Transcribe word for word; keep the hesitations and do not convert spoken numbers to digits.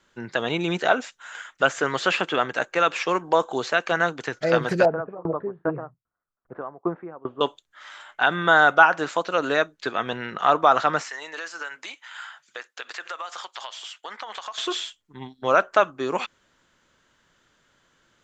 من تمانين ل مية ألف. بس المستشفى بتبقى متأكدة بشربك وسكنك، بتتخ... ايوه، بتبقى متأكدة بتبقى بشربك مقيم وسكنك، فيها. بتبقى مقيم فيها بالظبط. اما بعد الفترة اللي هي بتبقى من اربع لخمس سنين ريزيدنت دي، بت... بتبدأ بقى تاخد تخصص، وانت متخصص مرتب بيروح